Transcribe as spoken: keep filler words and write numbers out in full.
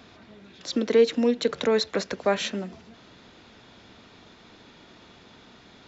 смотреть мультик трое из простоквашино